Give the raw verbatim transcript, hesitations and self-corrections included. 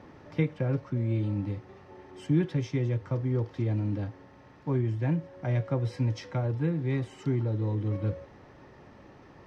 Tekrar kuyuya indi. Suyu taşıyacak kabı yoktu yanında. O yüzden ayakkabısını çıkardı ve suyla doldurdu.